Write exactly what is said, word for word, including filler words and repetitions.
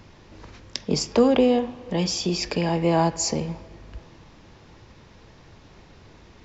история российской авиации